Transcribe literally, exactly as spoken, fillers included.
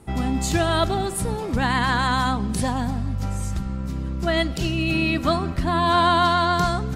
When trouble surrounds us, when evil comes,